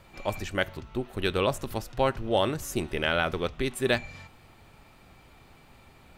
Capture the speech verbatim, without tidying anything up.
Azt is megtudtuk, hogy a The Last of Us Part egy szintén ellátogat pé cére,